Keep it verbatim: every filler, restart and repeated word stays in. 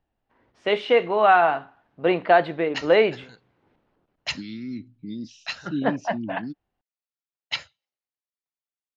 Você chegou a brincar de Beyblade? Sim, sim, sim.